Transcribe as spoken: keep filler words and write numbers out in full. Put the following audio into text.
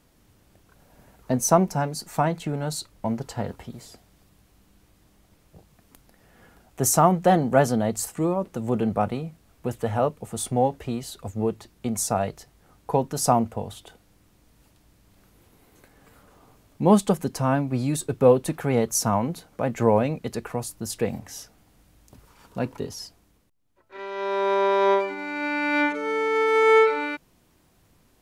and sometimes fine-tuners on the tailpiece. The sound then resonates throughout the wooden body with the help of a small piece of wood inside, called the sound post. Most of the time we use a bow to create sound by drawing it across the strings, like this.